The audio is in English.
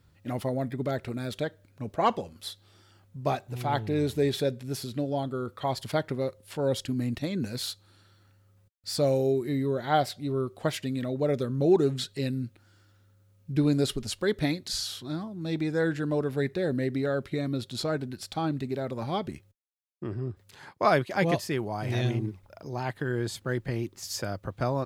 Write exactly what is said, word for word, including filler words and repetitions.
You know, if I wanted to go back to a NASDAQ, no problems. But the mm. fact is, they said that this is no longer cost effective for us to maintain this. So you were asked, you were questioning, you know, what are their motives in doing this with the spray paints? Well, maybe there's your motive right there. Maybe R P M has decided it's time to get out of the hobby. Mm-hmm. Well, I, I well, could see why. Yeah. I mean, lacquers, spray paints, uh, propellant,